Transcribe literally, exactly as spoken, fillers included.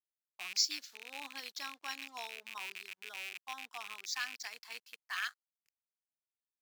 黃師傅去將軍澳茂業路幫個後生仔睇跌打。